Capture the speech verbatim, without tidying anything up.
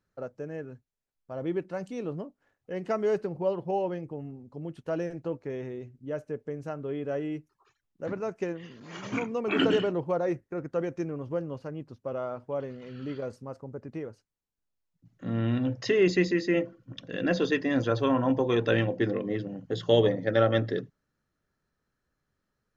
para tener, para vivir tranquilos, ¿no? En cambio, este es un jugador joven con, con mucho talento que ya esté pensando ir ahí. La verdad que no, no me gustaría verlo jugar ahí. Creo que todavía tiene unos buenos añitos para jugar en, en ligas más competitivas. Mm, sí, sí, sí, sí. En eso sí tienes razón, ¿no? Un poco yo también opino lo mismo. Es joven, generalmente